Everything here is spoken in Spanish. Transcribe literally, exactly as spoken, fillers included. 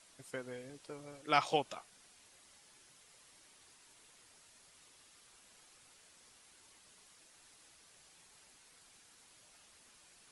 F de la J.